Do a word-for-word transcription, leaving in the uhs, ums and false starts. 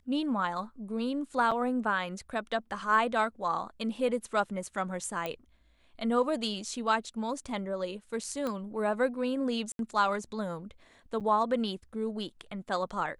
Meanwhile, green flowering vines crept up the high dark wall and hid its roughness from her sight. And over these she watched most tenderly, for soon, wherever green leaves and flowers bloomed, the wall beneath grew weak and fell apart.